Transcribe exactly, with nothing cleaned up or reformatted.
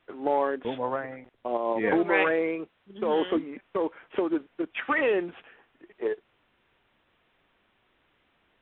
Lawrence, Boomerang, uh, yeah. Boomerang. Right. So, mm-hmm. so, you, so, so the the trends. It,